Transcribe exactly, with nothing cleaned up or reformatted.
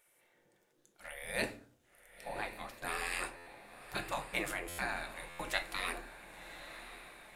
หรือผู้ให้บริการท่านบอกอินฟลูเอนเซอร์หรือผู้จัดการ